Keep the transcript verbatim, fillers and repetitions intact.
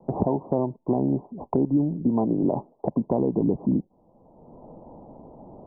Hawthorne Plains Stadium di Manila, capitale delle Filippine.